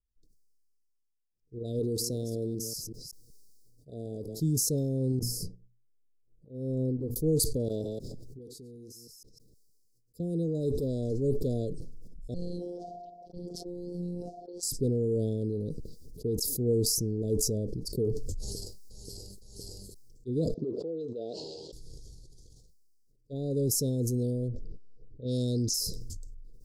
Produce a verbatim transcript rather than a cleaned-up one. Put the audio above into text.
lighter sounds, uh, key sounds, and the force ball, which is kind of like a workout uh, spinner around, and it creates force and lights up. It's cool. So yeah, recorded that. All those sounds in there, and